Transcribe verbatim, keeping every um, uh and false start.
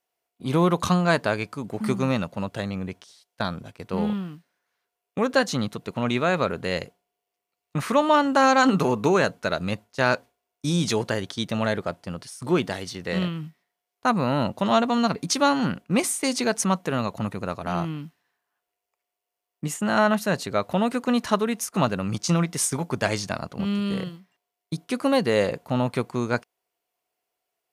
いろいろ考えた挙句ごきょくめのこのタイミングで来たんだけど、うん、俺たちにとってこのリバイバルでフロムアンダーランドをどうやったらめっちゃいい状態で聴いてもらえるかっていうのってすごい大事で、うん、多分このアルバムの中で一番メッセージが詰まってるのがこの曲だから、うん、リスナーの人たちがこの曲にたどり着くまでの道のりってすごく大事だなと思ってて、うん、いっきょくめでこの曲が